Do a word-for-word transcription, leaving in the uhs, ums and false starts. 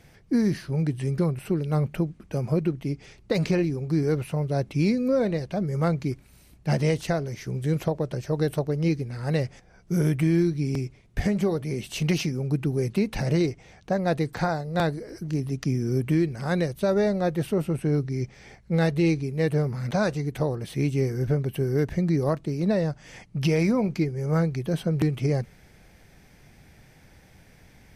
yu shungi zinjong sulu nang tuk dam hoduk di tenkele yungi yob sonza di ngone ta mimangi dade chala shungzing tsokwa ta choke tsokwa nigi nane ödugi pencho di chindashi yungi duwe di tari ta nga di ka nga gi ki ödu nane zawe nga di soso soyo gi nga di gi neto mangta jigi tola sije wepen buzo wepen gi yordi inaya jeyungi mimangi da samdun tiyan